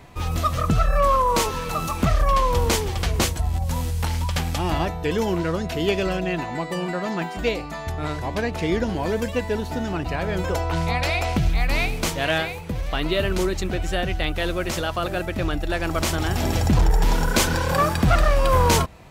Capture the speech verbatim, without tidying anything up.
తెలివి ఉండడం, చెయ్యగలనే నమ్మకం ఉండడం మంచిదే. కాకపోతే చేయడం మొదలు పెడితే తెలుస్తుంది మన చావేమిటో. ఎరా పని చేయాలని మూడు వచ్చిన ప్రతిసారి టెంకాయలు కొట్టి శిలాపాలకాలు పెట్టే మంత్రిలా కనపడుతున్నానా?